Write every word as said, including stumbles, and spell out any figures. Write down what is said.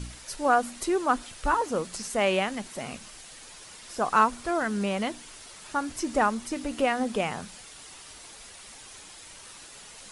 'Twas too much puzzle to say anything. So after a minute, Humpty Dumpty began again.